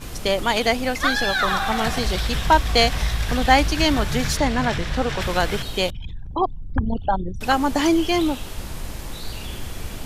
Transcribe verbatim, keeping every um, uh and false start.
して、まあ、枝広選手がこの中村選手を引っ張って、このだいいちゲームをじゅういちたいななで取ることができて、おっと思ったんですが、まあ、だいにゲーム